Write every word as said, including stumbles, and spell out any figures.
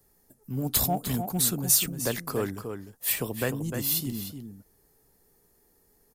montrant une consommation d'alcool, furent bannis des films.